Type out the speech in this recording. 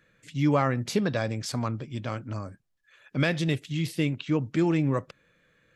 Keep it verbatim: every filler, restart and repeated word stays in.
If you are intimidating someone, but you don't know. Imagine if you think you're building rapport